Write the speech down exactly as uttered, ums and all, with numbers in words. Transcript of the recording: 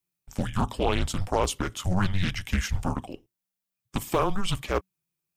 for your clients and prospects who are in the education vertical. The founders of Cap